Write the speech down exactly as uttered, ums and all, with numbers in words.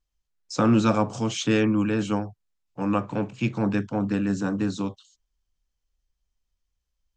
Ça nous a rapprochés, nous les gens. On a compris qu'on dépendait les uns des autres.